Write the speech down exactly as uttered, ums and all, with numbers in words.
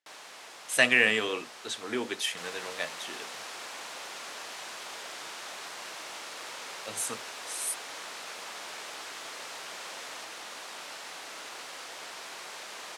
三个人有什么六个群的那种感觉。呃是。